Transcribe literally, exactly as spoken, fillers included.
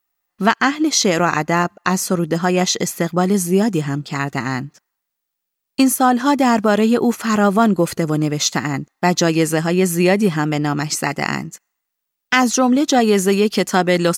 و اهل شعر و ادب از سروده‌هایش استقبال زیادی هم کرده‌اند. این سالها درباره او فراوان گفته و نوشته‌اند و جایزه‌های زیادی هم به نامش زده‌اند. از جمله جایزه کتاب لس